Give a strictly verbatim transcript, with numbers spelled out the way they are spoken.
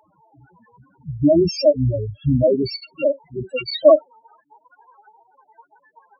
One Sunday, he noticed that with a shop.